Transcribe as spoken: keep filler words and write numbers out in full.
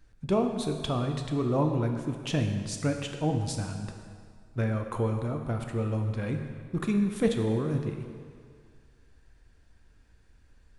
The dogs are tied to a long length of chain stretched on the sand. They are coiled up after a long day, looking fitter already.